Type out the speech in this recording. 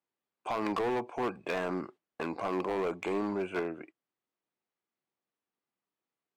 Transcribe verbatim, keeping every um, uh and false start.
Pongola Port Dam and Pongola Game Reserve